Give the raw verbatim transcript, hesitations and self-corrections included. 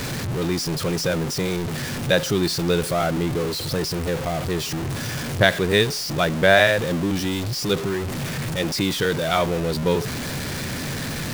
released in twenty seventeen, that truly solidified Migos' place in hip-hop history. Packed with hits like Bad and Bougie, Slippery, and T-Shirt, the album was both